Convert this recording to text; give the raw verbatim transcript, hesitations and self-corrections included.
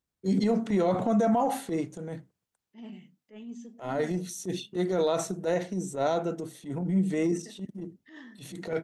E, e o pior é quando é mal feito, né? É, tem isso Aí também. você chega lá, você dá risada do filme em vez de, de ficar